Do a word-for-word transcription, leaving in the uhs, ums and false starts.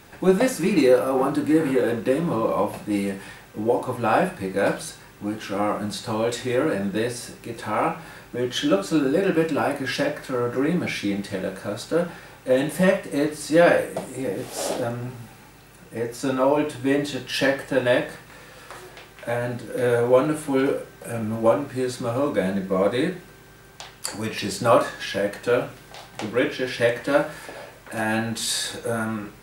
With this video I want to give you a demo of the Walk of Life pickups which are installed here in this guitar, which looks a little bit like a Schecter Dream Machine Telecaster. In fact, it's yeah, it's um, it's an old vintage Schecter neck and a wonderful um, one-piece mahogany body, which is not Schecter. The bridge is Schecter, and um,